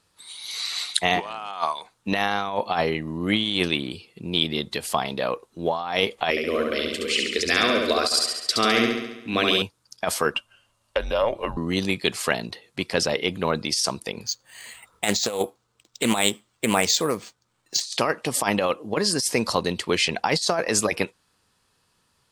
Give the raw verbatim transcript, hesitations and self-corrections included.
And wow. Now I really needed to find out why I ignored my intuition, because now I've lost time, money, effort, and now a really good friend because I ignored these some things. And so in my in my sort of start to find out what is this thing called intuition, I saw it as like an